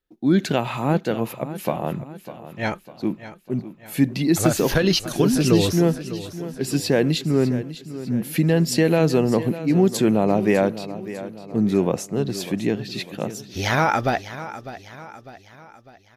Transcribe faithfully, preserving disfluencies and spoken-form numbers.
ultra hart darauf abfahren. Ja. So, und für die ist es auch völlig grundlos. Es ist, nicht nur, es ist ja nicht nur ein, ein finanzieller, sondern auch ein emotionaler Wert und sowas, ne? Das ist für die ja richtig krass. Ja, aber ja, aber ja, aber ja, aber ja.